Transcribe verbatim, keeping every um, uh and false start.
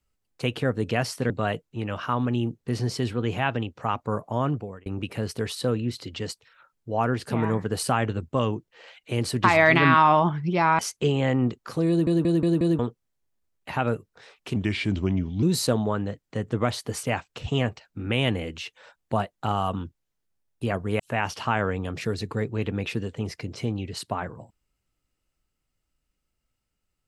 take care of the guests that are, but you know, how many businesses really have any proper onboarding because they're so used to just water's coming yeah. over the side of the boat. And so just fire now. Yes. And clearly, really, really, really, really don't have a conditions when you lose someone that, that the rest of the staff can't manage. But um, yeah, fast hiring, I'm sure is a great way to make sure that things continue to spiral.